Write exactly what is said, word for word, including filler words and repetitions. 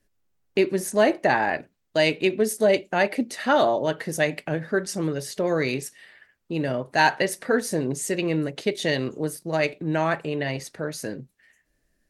it was like that. Like, it was like, I could tell, like, because I, I heard some of the stories, you know, that this person sitting in the kitchen was like not a nice person.